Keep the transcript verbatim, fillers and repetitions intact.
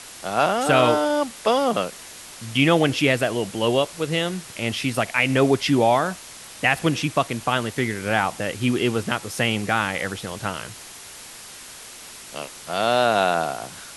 Ah, so, fuck. Do you know when she has that little blow up with him and she's like, I know what you are? That's when she fucking finally figured it out that he it was not the same guy every single time. Ah. Uh, uh.